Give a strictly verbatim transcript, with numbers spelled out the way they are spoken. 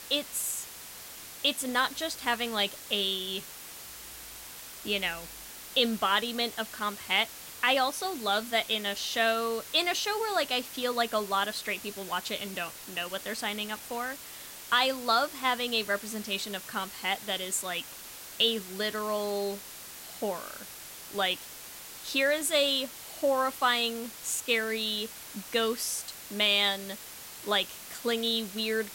it's it's not just having like a, you know, embodiment of comp het. I also love that in a show in a show where like I feel like a lot of straight people watch it and don't know what they're signing up for. I love having a representation of comp het that is like a literal horror. Like, here is a horrifying, scary ghost man, like clingy, weird